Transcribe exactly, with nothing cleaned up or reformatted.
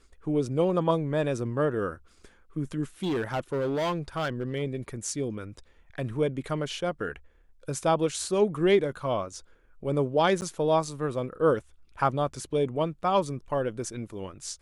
who was known among men as a murderer, who through fear had for a long time remained in concealment, and who had become a shepherd, established so great a cause, when the wisest philosophers on earth have not displayed one thousandth part of this influence.